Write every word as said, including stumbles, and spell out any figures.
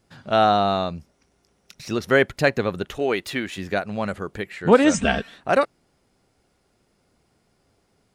Um, she looks very protective of the toy, too. She's got in one of her pictures. What so. is that? I don't